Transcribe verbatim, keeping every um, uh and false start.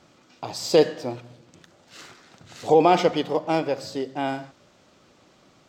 à sept. Romains chapitre un, verset un.